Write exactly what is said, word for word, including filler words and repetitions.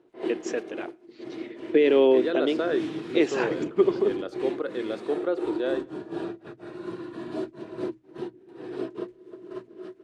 etcétera. Pero ya también... las hay. Exacto. En las, compra, en las compras, pues ya hay.